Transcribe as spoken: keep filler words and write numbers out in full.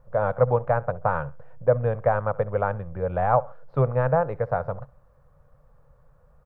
กระบวนการต่างๆดำเนินการมาเป็นเวลาหนึ่งเดือนแล้วส่วนงานด้านเอกสารสำคัญ